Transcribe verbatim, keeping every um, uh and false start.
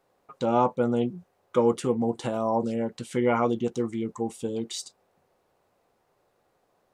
up and they go to a motel and they have to figure out how they get their vehicle fixed.